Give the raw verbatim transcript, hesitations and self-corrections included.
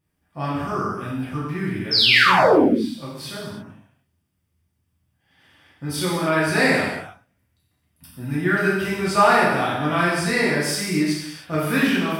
on her and her beauty as the centerpiece of the ceremony. And so when Isaiah, in the year that King Uzziah died, when Isaiah sees a vision of